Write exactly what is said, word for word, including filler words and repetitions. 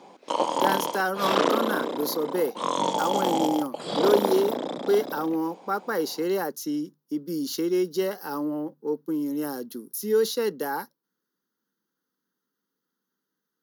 Danstan-Rong-Torna ló sọ bẹ́ẹ̀. Àwọn ènìyàn ló yé pé àwọn pápá ìṣeré àti ibi ìṣeré jẹ́ àwọn òpin ìrìn àjò tí ó ṣẹ̀dá